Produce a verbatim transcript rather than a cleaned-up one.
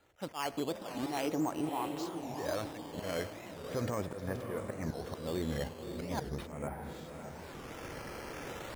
provide you with what you need and what you want. Yeah, I don't think, you know, sometimes it doesn't have to be a multi-millionaire. Yeah.